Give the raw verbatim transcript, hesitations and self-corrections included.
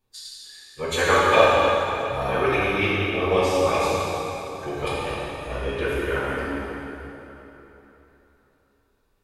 뭐 제가 볼까? everything you need once in a while.